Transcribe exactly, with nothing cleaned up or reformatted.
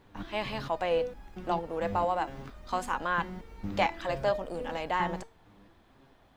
ให้ให้เขาไปลองดูได้ป่าวว่าแบบเขาสามารถแกะคาแรคเตอร์คนอื่นอะไรได้มา